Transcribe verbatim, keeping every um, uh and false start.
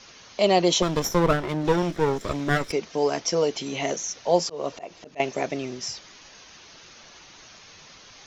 In addition, the slowdown in loan growth and market volatility has also affected the bank revenues.